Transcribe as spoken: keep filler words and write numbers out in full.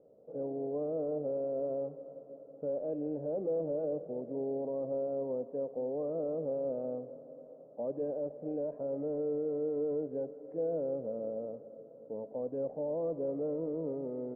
سواها فألهمها فجورها وتقواها قد أفلح من زكاها وقد خاب من